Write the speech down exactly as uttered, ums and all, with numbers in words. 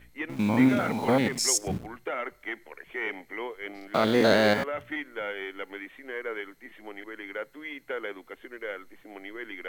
Y en investigar, por ejemplo, o ocultar que, por ejemplo, en la de Gaddafi la, la medicina era de altísimo nivel y gratuita, la educación era de altísimo nivel y gratuita.